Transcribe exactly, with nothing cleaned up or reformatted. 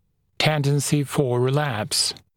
tendency for relapse.